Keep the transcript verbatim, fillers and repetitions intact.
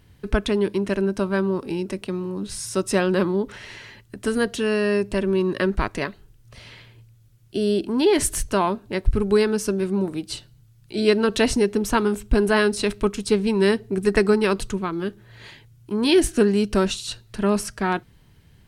wypaczeniu internetowemu i takiemu socjalnemu, to znaczy termin empatia. I nie jest to, jak próbujemy sobie wmówić i jednocześnie tym samym wpędzając się w poczucie winy, gdy tego nie odczuwamy. I nie jest to litość, troska